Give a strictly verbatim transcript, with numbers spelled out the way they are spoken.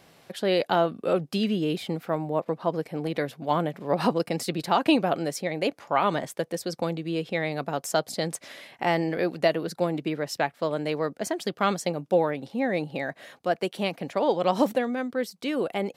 Actually, a, a deviation from what Republican leaders wanted Republicans to be talking about in this hearing. They promised that this was going to be a hearing about substance and it, that it was going to be respectful. And they were essentially promising a boring hearing here, but they can't control what all of their members do. And